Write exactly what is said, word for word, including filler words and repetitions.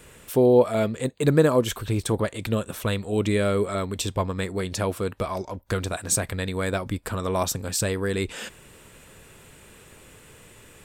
For um, in, in a minute, I'll just quickly talk about Ignite the Flame audio, um, which is by my mate Wayne Telford, but I'll, I'll go into that in a second anyway. That'll be kind of the last thing I say, really.